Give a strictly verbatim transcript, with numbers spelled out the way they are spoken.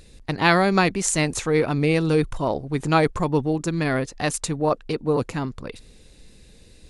An arrow may be sent through a mere loophole with no probable demerit as to what it will accomplish.